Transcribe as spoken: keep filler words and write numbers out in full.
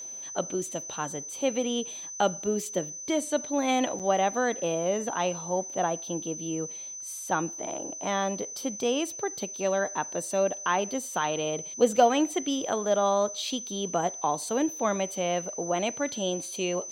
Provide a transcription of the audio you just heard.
a boost of positivity, a boost of discipline, whatever it is, I hope that I can give you something. And today's particular episode, I decided was going to be a little cheeky, but also informative when it pertains to